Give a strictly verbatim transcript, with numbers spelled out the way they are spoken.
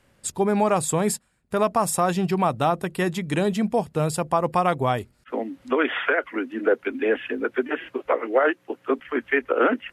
As comemorações pela passagem de uma data que é de grande importância para o Paraguai. São dois séculos de independência. A independência do Paraguai, portanto, foi feita antes